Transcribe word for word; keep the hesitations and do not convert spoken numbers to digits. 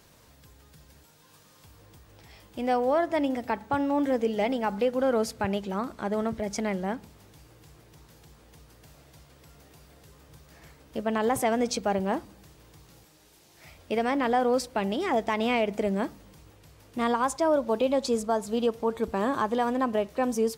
இந்த ஓரத்தை நீங்கள் கட் பண்ணணுன்றது இல்லை, நீங்கள் அப்படியே கூட ரோஸ்ட் பண்ணிக்கலாம், அது ஒன்றும் பிரச்சனை இல்லை. இப்போ நல்லா செவந்துச்சு பாருங்கள். இதை மாதிரி நல்லா ரோஸ்ட் பண்ணி அதை தனியாக எடுத்துருங்க. நான் லாஸ்ட்டாக ஒரு பொட்டேட்டோ சீஸ் பால்ஸ் வீடியோ போட்டிருப்பேன். அதில் வந்து நான் பிரெட் க்ரம்ஸ் யூஸ்